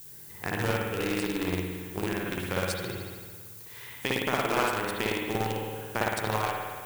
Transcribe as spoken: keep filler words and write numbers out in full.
and hope believes in me will never be thirsty. Think about Lazarus being brought back to life